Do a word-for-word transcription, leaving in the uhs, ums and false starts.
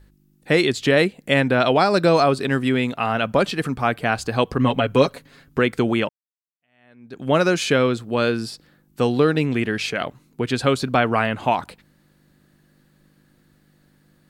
Hey, it's Jay, and uh, a while ago I was interviewing on a bunch of different podcasts to help promote my book, Break the Wheel. And one of those shows was the Learning Leaders Show, which is hosted by Ryan Hawk.